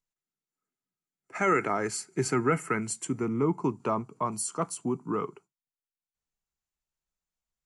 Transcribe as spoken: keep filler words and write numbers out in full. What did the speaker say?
Paradise is a reference to the local dump on Scotswood Road.